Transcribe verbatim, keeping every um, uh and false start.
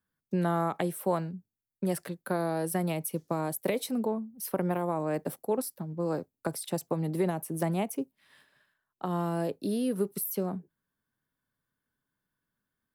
на iPhone несколько занятий по стретчингу, сформировала это в курс. Там было, как сейчас помню, двенадцать занятий. И выпустила.